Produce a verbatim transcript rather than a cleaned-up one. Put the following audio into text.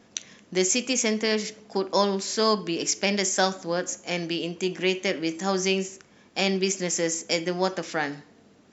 the city centre could also be expanded southwards and be integrated with housings and businesses at the waterfront